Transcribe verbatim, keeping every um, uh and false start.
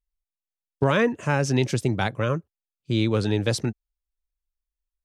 Brian has an interesting background. He was an investment